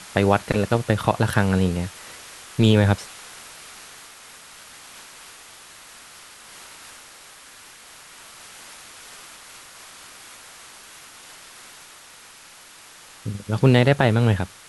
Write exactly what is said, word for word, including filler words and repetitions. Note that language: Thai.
ไปวัดกันแล้วก็ไปเคาะระฆังอะไรอย่างเงี้ยมีไหมครับแล้วคุณนายได้ไปบ้างไหมครับ